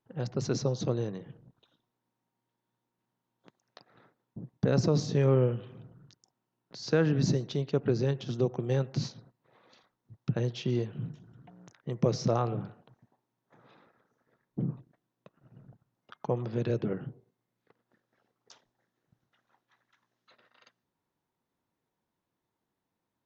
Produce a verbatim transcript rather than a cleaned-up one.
esta sessão solene. Peço ao senhor Sérgio Vicentim que apresente os documentos para a gente empossá-lo como vereador.